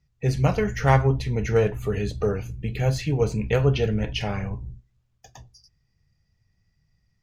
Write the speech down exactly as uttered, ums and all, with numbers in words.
His mother traveled to Madrid for his birth because he was an illegitimate child.